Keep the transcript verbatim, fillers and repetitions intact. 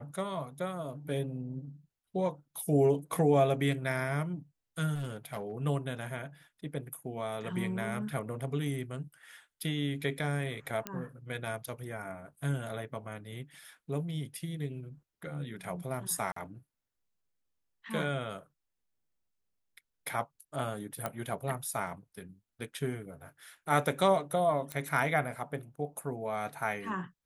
ก็ก็เป็นพวกครัวครัวระเบียงน้ำเออแถวนนท์นะนะฮะที่เป็นครัวอ๋ระเบียงน้ำแถอวนนทบุรีมั้งที่ใกล้ๆครับค่ะแม่น้ำเจ้าพระยาเอออะไรประมาณนี้แล้วมีอีกที่หนึ่งก็อยู่แถวพระรามสาค่ะมก็ ค่ะครับเอ่ออยู่แถวอยู่แถวพระรามสามเดี๋ยวนึกชื่อก่อนนะอ่าแต่ก็ก็คล้ายๆกันนะครับเป็นพวกครัวไทยค่ะ